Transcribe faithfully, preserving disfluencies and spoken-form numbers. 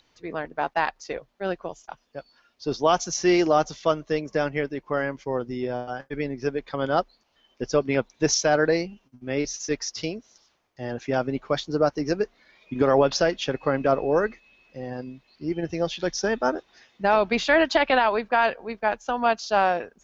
to be learned about that too. Really cool stuff. Yep. So there's lots to see, lots of fun things down here at the aquarium for the uh, amphibian exhibit coming up. It's opening up this Saturday, May sixteenth. And if you have any questions about the exhibit, you can go to our website, shedd aquarium dot org. And Eve, anything else you'd like to say about it? No, be sure to check it out. We've got we've got so much uh,